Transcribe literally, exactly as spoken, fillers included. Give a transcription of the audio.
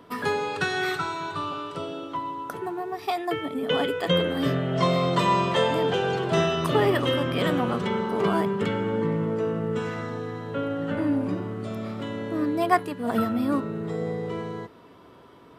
このまま変な風に終わりたくない。でも声をかけるのが怖い。うん、もうネガティブはやめよう。